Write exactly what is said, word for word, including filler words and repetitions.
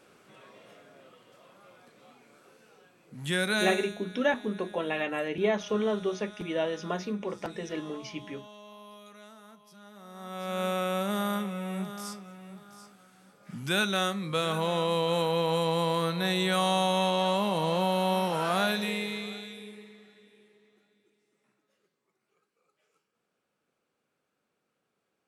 La agricultura junto con la ganadería son las dos actividades más importantes del municipio.